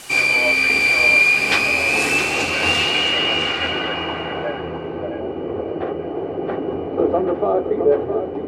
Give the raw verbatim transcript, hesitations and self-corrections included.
So it's under five feet.